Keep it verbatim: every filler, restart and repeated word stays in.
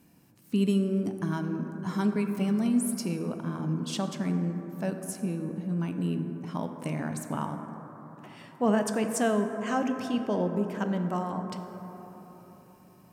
feeding um, hungry families to um, sheltering folks who, who might need help there as well. Well, that's great. So how do people become involved?